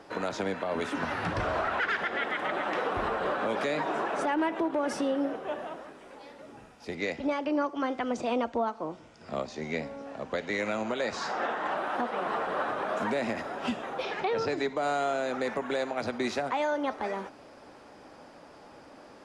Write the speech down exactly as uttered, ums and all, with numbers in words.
Punasan mo yung pawis mo. Okay? Salamat po, bossing. Sige. Pinayagan ako kumanta, masaya na po ako. Oh, sige. O, pwede ka na umalis. Okay. Hindi. Kasi di ba may problema ka sa visa? Ayaw niya pala.